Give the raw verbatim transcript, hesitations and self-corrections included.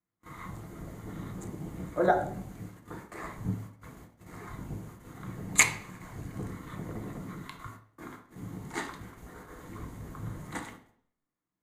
Wala.